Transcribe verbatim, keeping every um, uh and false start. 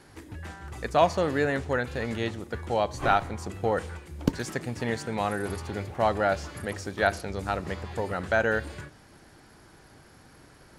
It's also really important to engage with the co-op staff and support, just to continuously monitor the students' progress, make suggestions on how to make the program better,